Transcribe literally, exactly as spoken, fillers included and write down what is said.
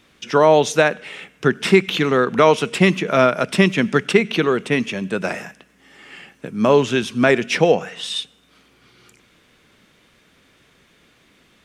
draws that particular, draws attention, uh, attention, particular attention to that. That Moses made a choice.